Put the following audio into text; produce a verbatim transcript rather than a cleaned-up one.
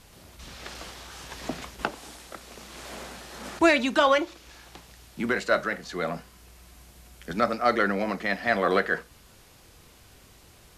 Where are you going? You better stop drinking, Sue Ellen. There's nothing uglier than a woman can't handle her liquor.